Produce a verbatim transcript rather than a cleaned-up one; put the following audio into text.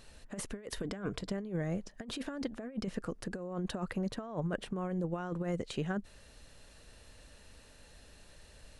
Her spirits were damped at any rate, and she found it very difficult to go on talking at all, much more in the wild way that she had.